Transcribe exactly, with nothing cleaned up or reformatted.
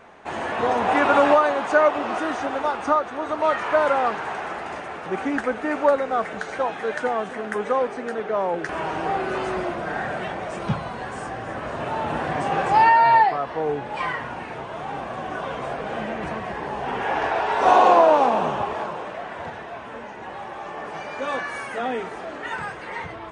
Well, given away in a terrible position, and that touch wasn't much better. The keeper did well enough to stop the chance from resulting in a goal. Bad ball. Oh! God's sake.